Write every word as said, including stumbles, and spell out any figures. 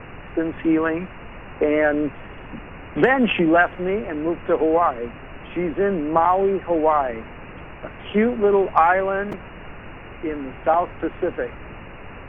and healing. And then she left me and moved to Hawaii. She's in Maui, Hawaii, a cute little island in the South Pacific.